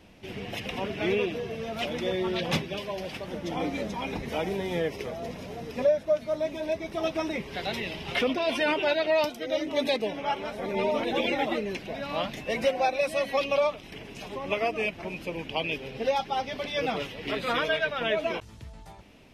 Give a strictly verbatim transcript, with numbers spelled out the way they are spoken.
गाड़ी नहीं है एक्स्ट्रा। चलो इसको इसको लेके लेके चलो जल्दी। संतोष यहाँ पहले बड़ा हॉस्पिटल पहुँचा दो। एक जन वायरलेस है, फोन करो, लगा दे फोन, सर उठाने दो। चलिए आप आगे बढ़िए ना। कहाँ ले जाना है इसको?